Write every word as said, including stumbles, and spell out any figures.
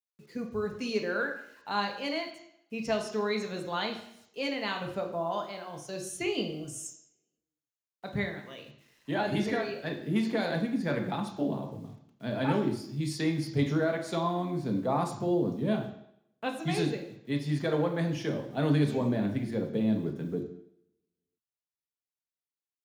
Cooper Theater. Uh, in it, he tells stories of his life in and out of football, and also sings. Apparently, yeah, uh, he's very, got. He's got. I think he's got a gospel album out. I, I know he's he sings patriotic songs and gospel, and yeah, that's amazing. He's, a, it's, he's got a one man show. I don't think it's one man. I think he's got a band with him, but